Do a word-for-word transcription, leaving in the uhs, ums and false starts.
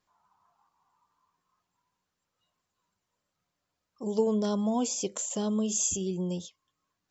луномосик самый сильный